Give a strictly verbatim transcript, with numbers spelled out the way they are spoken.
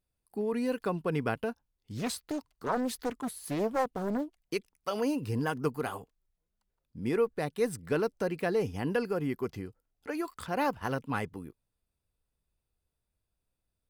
Courier कम्पनीबाट यस्तो कम स्तरको सेवा पाउनु एकदमै घिनलाग्दो कुरा हो। मेरो प्याकेज गलत तरिकाले ह्यान्डल गरिएको थियो र यो खराब हालतमा आइपुग्यो।